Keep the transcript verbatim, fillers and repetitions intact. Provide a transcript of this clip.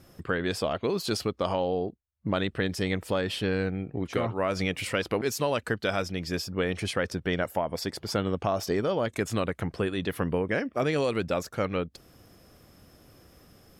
in previous cycles, just with the whole money printing, inflation, we've sure. got rising interest rates. But it's not like crypto hasn't existed where interest rates have been at five or six percent in the past either. Like, it's not a completely different ballgame. I think a lot of it does kind of